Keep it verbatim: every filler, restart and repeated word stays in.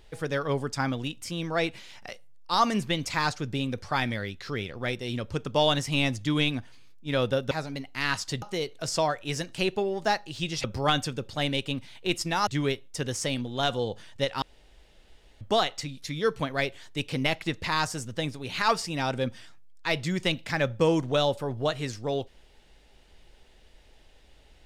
for their Overtime Elite team, right? Amon's been tasked with being the primary creator, right? That, you know, put the ball in his hands, doing, you know, the, the hasn't been asked to, that Ausar isn't capable of that. He just the brunt of the playmaking. It's not do it to the same level that Amon. But to, to your point, right, the connective passes, the things that we have seen out of him, I do think kind of bode well for what his role